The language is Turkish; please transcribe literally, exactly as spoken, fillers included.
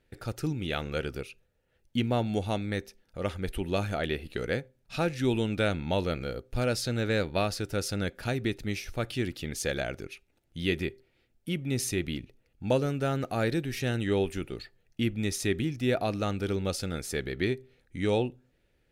katılmayanlarıdır. İmam Muhammed rahmetullahi aleyh'e göre, hac yolunda malını, parasını ve vasıtasını kaybetmiş fakir kimselerdir. yedi. İbn-i Sebil, malından ayrı düşen yolcudur. İbn-i Sebil diye adlandırılmasının sebebi, yol,